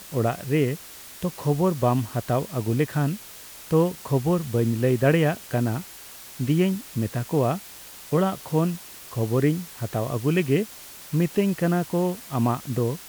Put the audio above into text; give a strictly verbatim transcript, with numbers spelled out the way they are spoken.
ᱚᱲᱟᱜ ᱨᱮ ᱛᱚ ᱠᱷᱚᱵᱚᱨ ᱵᱟᱢ ᱦᱟᱛᱟᱣ ᱟᱹᱜᱩ ᱞᱮᱠᱷᱟᱱ ᱛᱚ ᱠᱷᱚᱵᱚᱨ ᱵᱟᱹᱧ ᱞᱟᱹᱭ ᱫᱟᱲᱮᱭᱟᱜ ᱠᱟᱱᱟ᱾ ᱫᱤᱭᱮᱧ ᱢᱮᱛᱟ ᱠᱚᱣᱟ ᱚᱲᱟᱜ ᱠᱷᱚᱱ ᱠᱷᱚᱵᱚᱨᱤᱧ ᱦᱟᱛᱟᱣ ᱟᱹᱜᱩ ᱞᱮᱜᱮ᱾ ᱢᱤᱛᱟᱹᱧ ᱠᱟᱱᱟ ᱠᱚ ᱟᱢᱟᱜ ᱫᱚ